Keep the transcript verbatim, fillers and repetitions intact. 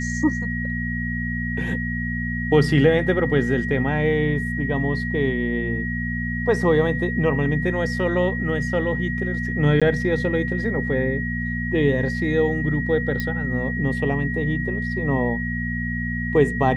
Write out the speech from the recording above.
Posiblemente, pero pues el tema es, digamos que, pues obviamente, normalmente no es solo, no es solo Hitler, si- no debe haber sido solo Hitler, sino fue, debe haber sido un grupo de personas, no, no solamente Hitler, sino pues varios.